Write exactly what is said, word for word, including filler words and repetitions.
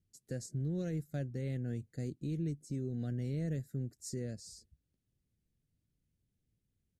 Estas nuraj fadenoj kaj ili tiumaniere funkcias.